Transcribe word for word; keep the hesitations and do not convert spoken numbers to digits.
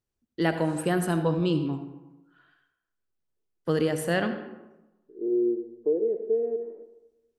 La confianza en vos mismo. ¿Podría ser? Eh, podría ser.